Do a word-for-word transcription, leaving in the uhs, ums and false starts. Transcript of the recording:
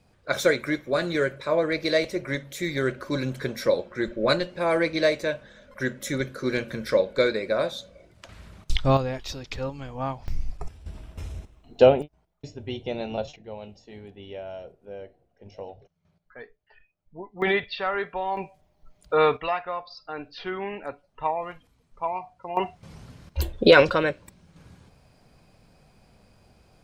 Uh, sorry, group one, you're at power regulator. Group two, you're at coolant control. Group one at power regulator. Group two at coolant control. Go there, guys. Oh, they actually killed me. Wow. Don't use the beacon unless you're going to the uh, the control. Okay. We need Cherry Bomb, uh, Black Ops, and Toon at power. Power. Come on. Yeah, I'm coming.